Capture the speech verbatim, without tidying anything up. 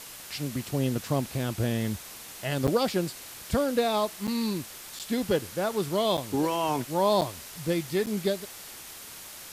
between the Trump campaign and the Russians. Turned out, mm, stupid. That was wrong. Wrong. Wrong. They didn't get...